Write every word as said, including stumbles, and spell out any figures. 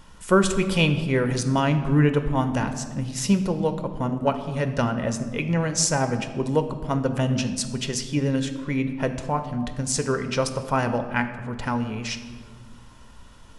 First we came here, his mind brooded upon that, and he seemed to look upon what he had done as an ignorant savage would look upon the vengeance which his heathenish creed had taught him to consider a justifiable act of retaliation.